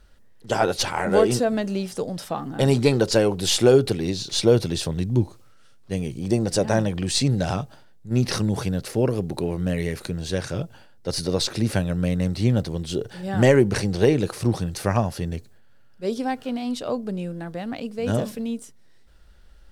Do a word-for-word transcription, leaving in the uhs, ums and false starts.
Ja, dat is haar... Wordt ze met liefde ontvangen. En ik denk dat zij ook de sleutel is, sleutel is van dit boek. Denk ik. Ik denk dat ze ja. uiteindelijk Lucinda niet genoeg in het vorige boek over Mary heeft kunnen zeggen. Dat ze dat als cliffhanger meeneemt hier naartoe. Want ze, ja. Mary begint redelijk vroeg in het verhaal, vind ik. Weet je waar ik ineens ook benieuwd naar ben? Maar ik weet nou. even niet...